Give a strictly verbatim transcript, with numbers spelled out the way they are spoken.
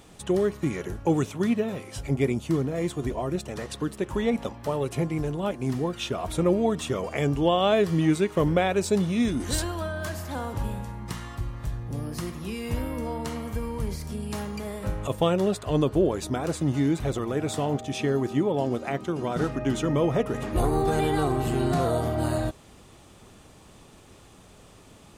Historic Theater over three days and getting Q and A's with the artists and experts that create them while attending enlightening workshops, an award show, and live music from Madison Hughes. Who was talking? Was it you or the whiskey I met? A finalist on The Voice, Madison Hughes has her latest songs to share with you along with actor, writer, producer Mo Hedrick. Nobody knows you love.